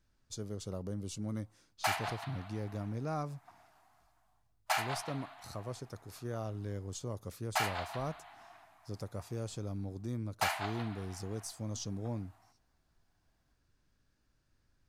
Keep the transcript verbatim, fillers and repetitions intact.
שבר של ארבעים ושמונה, שתכף נגיע גם אליו, הוא לא סתם חבש את הכופיה על ראשו, הכפיה של ערפאת, זאת הכפיה של המורדים הכפריים באזורי צפון השומרון.